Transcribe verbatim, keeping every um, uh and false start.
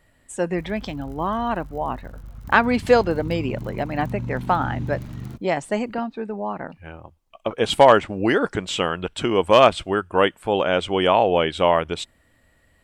So they're drinking a lot of water. I refilled it immediately. I mean, I think they're fine, but yes, they had gone through the water. Yeah. As far as we're concerned, the two of us, we're grateful as we always are. This